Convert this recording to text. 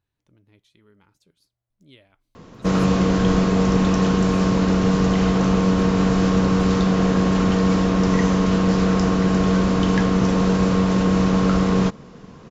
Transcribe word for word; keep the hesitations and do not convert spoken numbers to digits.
them in H D remasters. Yeah.